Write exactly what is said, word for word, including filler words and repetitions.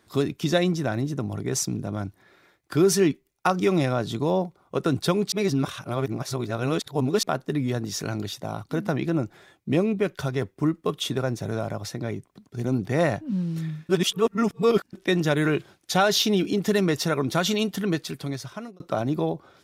그 기자인지도 아닌지도 모르겠습니다만 그것을 악용해가지고 어떤 정치에서 하나가 가지고 그것이 빠뜨리기 위한 짓을 한 것이다. 그렇다면 이거는 명백하게 불법 취득한 자료다라고 생각이 드는데 음. 된 자료를 자신이 인터넷 매체라 그러면 자신이 인터넷 매체를 통해서 하는 것도 아니고